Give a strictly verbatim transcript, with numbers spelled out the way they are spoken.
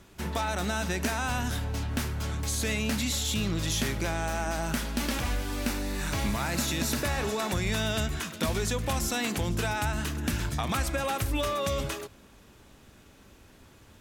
Para navegar, sem destino de chegar. Mas te espero amanhã, talvez eu possa encontrar a mais bela flor